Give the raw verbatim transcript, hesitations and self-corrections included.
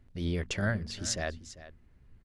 The year turns, he said.